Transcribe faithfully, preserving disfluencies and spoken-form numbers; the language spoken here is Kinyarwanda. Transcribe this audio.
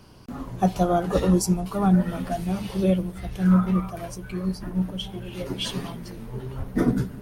hatabarwa ubuzima bw'abantu magana kubera ubufatanye bw'ubutabazi bwihuse nk'uko Shirley yabishimangiye